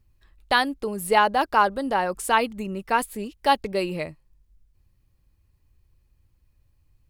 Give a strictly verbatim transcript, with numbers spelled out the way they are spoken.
Ton ਤੋਂ ਜ਼ਿਆਦਾ carbon dioxide ਦੀ ਨਿਕਾਸੀ ਘਟ ਗਈ ਹੈ।